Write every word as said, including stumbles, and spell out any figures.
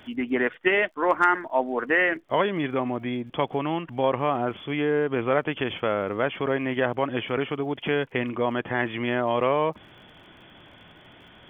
دیده گرفته رو هم آورده. آقای میردامادی، تاکنون بارها از سوی وزارت کشور و شورای نگهبان اشاره شده بود که هنگام تجمیع آرا